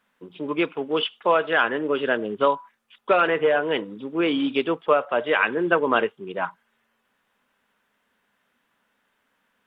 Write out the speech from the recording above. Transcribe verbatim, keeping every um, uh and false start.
중국이 보고 싶어하지 않은 것이라면서 국가 간의 대항은 누구의 이익에도 부합하지 않는다고 말했습니다.